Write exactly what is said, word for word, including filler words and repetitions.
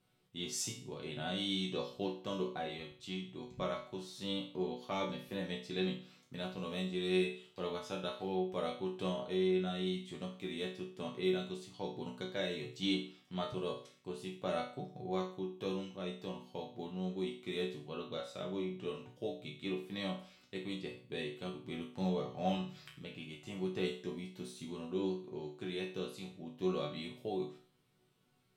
Ici, wa inai do hoton do ayonji do parakusin o ha me fene metilemi. Minato no menjire para wasada ho parakuton e nai chuno kiriyetuton e na kosi hobonu kakai yonji maturo kosi paraku wakuton raiton hobonu go ikiriyetu para wasabo idon hoki kiro fineo e quindi be kan be le pon wa on me ke timbo te to vito si bono do o kiriyeto sin hutolo abi ho